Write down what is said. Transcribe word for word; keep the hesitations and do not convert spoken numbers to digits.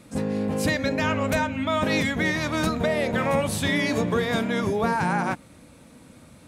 Take me down to that muddy river bank and I'll save a brand new wife.